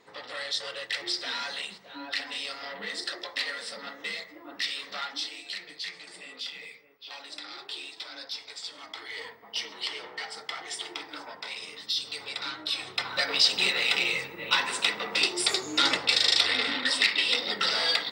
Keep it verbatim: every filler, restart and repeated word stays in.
A branch know that come styling. Honey on my wrist, couple carrots on my neck. G by G, keep the chickens in check. All these car keys, fly the chickens to my crib. True kill, got somebody sleeping on my bed. She give me I Q, that means she get ahead. I just give her beats, I don't give a shit. Sleepy in the club.